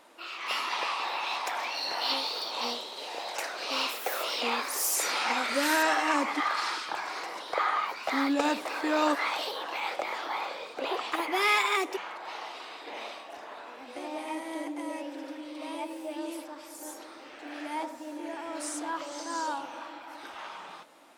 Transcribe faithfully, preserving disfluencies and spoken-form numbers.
Sabat. Tulad